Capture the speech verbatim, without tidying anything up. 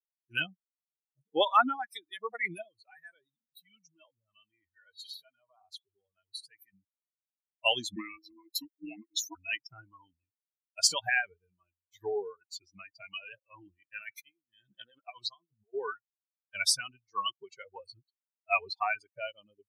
You know? Well, I know I can, everybody knows I had a huge meltdown on New Year. I was just got out of the hospital and I was taking all these meds and I took one that was for nighttime only. I still have it in my drawer. It says nighttime only. And I came in and then I was on the board and I sounded drunk, which I wasn't. I was high as a kite on other